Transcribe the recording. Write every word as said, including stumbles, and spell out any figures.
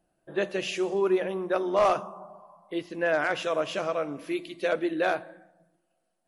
عدة الشهور عند الله اثنا عشر شهرا في كتاب الله،